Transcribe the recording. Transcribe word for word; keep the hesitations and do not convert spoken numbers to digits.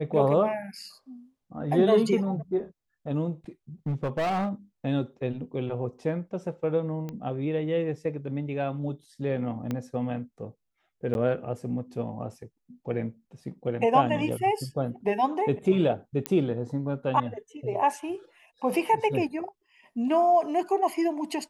lo que Ecuador. más Ah, yo nos leí que en un, llegó. tie- en un ti- mi papá en, o- en- en los ochenta se fueron un- a vivir allá y decía que también llegaban muchos chilenos en ese momento, pero ha- hace mucho, hace cuarenta sí, ¿De cuarenta dónde años ya, dices? cincuenta. ¿De dónde? De Chile, de Chile, de cincuenta Ah, años. de Chile. Sí, Ah, sí. Pues fíjate que sí. yo no, no he conocido muchos